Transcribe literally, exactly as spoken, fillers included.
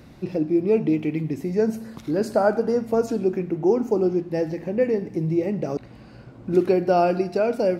will help you in your day trading decisions. Let's start the day. First we look into gold, followed with Nasdaq one hundred, and in the end Dow. Look at the hourly charts. I have